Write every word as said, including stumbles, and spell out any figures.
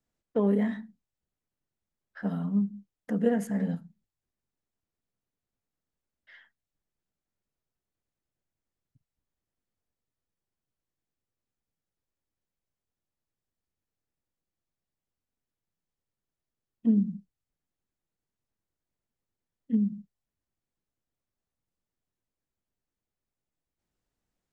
Tôi á? Không, tôi biết là sao được. Ừ. Ừ.